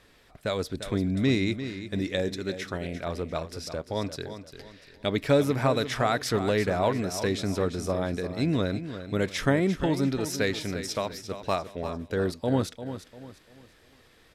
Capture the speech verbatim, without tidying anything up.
That was between me and the edge of the train I was about to step onto. Now, because of how the tracks are laid out and the stations are designed in England, when a train pulls into the station and stops at the platform, there is almost